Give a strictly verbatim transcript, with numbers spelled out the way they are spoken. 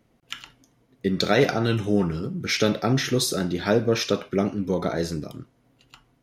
In Drei-Annen-Hohne bestand Anschluss an die Halberstadt-Blankenburger Eisenbahn.